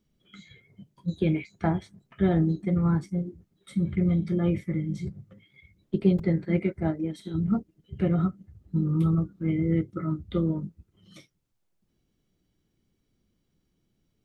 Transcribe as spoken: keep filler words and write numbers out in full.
con quién estás realmente no hace simplemente la diferencia y que intenta de que cada día sea mejor, pero ajá, uno no puede de pronto